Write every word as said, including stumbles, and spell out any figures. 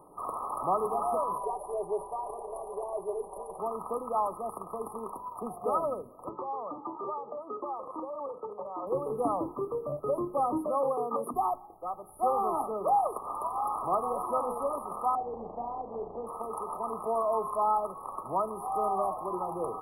Marty, that's it. Got there with five hundred ninety dollars at eighteen, twenty, thirty dollars less than Tracy. He's going. We're going. Come on, big box. Stay with me now. Here we go. Big box, nowhere in the stop. Stop it. Silver service. Marty at silver service is five eighty-five. You're in first place at twenty-four oh five. One spin left. What do you want to do?